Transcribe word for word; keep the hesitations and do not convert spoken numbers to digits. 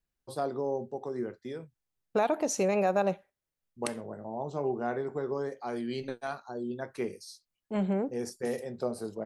Algo un poco divertido. Claro que sí, venga, dale. Bueno, bueno, vamos a jugar el juego de adivina, adivina qué es. Ujú. Este, entonces, bueno,